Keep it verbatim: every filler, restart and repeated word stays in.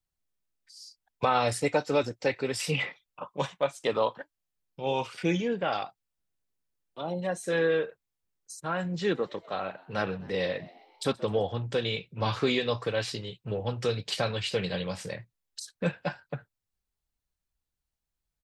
まあ、生活は絶対苦しいと思いますけど、もう冬がマイナスさんじゅうどとかなるんで、ちょっともう本当に真冬の暮らしに、もう本当に北の人になりますね。